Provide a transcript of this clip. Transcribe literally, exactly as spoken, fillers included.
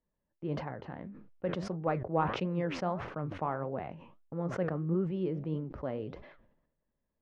the entire time, but just like watching yourself from far away, almost like a movie is being played.